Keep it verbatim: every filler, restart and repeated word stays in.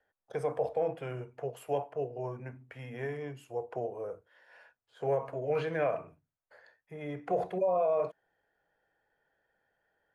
très importante euh, pour soit pour euh, nous piller, soit pour, euh, soit pour en général. Et pour toi,